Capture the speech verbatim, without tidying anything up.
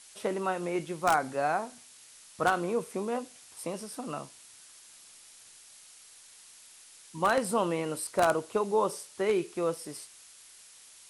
ele meio devagar. Pra mim o filme é sensacional. Mais ou menos, cara, o que eu gostei, que eu assisti,